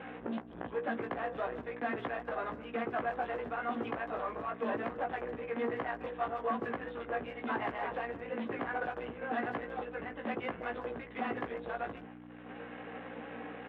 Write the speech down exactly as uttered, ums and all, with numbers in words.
Schwittern getestet, weil ich fick deine Schwester. War noch nie Gangsterblätter, denn ich war noch nie Rapper. Und Gott, deine Mutter zeigt Wege mir den Herz. Ich war noch auf den Tisch und da geht ich mal R R. Kleine Seele, nicht Ding an, aber da bin ich nur einer Bitch. Und im Endeffekt geht es mein Duck, ich fick wie eine Bitch, aber die